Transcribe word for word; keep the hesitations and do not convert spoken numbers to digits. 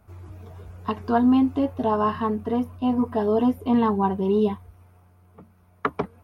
Actualmente trabajan tres educadores en la guardería.